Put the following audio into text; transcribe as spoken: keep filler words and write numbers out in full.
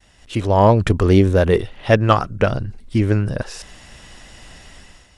He longed to believe that it had not done even this.